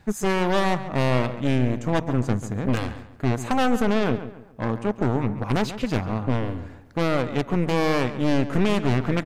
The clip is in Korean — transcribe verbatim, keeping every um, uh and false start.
세와 어, 이 종합부동산세 네. 그 상한선을 어, 조금 완화시키자. 음. 그러니까 예컨대 이 금액을 금액